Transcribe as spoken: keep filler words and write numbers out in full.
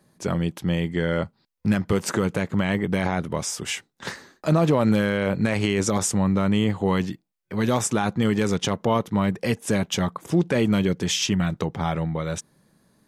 amit még nem pöcköltek meg, de hát basszus. Nagyon nehéz azt mondani, hogy vagy azt látni, hogy ez a csapat majd egyszer csak fut egy nagyot, és simán top háromba lesz.